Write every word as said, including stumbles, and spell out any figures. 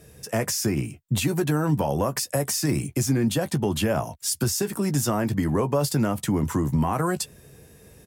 X C. Juvederm Volux X C is an injectable gel specifically designed to be robust enough to improve moderate